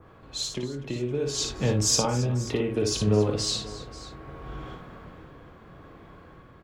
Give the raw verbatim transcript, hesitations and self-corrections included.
Stuart Davis and Simon Davis Millis.